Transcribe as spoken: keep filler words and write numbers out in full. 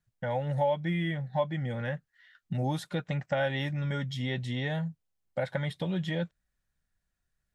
É um hobby, um hobby meu, né? Música tem que estar ali no meu dia a dia, praticamente todo dia.